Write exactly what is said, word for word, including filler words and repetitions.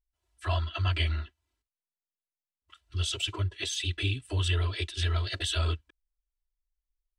from Amagging. The subsequent S C P forty eighty episode